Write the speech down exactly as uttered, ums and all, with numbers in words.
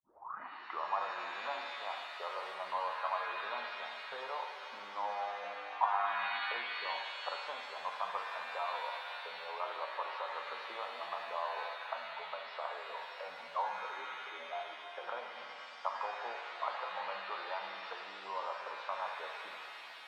Llama de vigilancia, se habla de una nueva cámara de vigilancia, pero no han hecho presencia, no se han presentado en el lugar de la fuerza represiva, no han mandado a ningún mensaje en nombre del tribunal del régimen. Tampoco hasta el momento le han pedido a las personas que asisten.